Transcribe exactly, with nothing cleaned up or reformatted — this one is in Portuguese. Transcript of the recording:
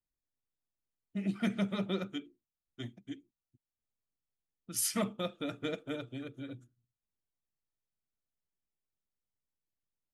Só-